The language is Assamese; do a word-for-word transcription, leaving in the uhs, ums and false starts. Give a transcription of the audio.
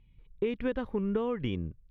এইটো এটা সুন্দৰ দিন